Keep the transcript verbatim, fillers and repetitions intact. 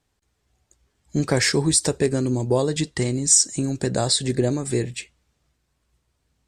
Um cachorro está pegando uma bola de tênis em um pedaço de grama verde.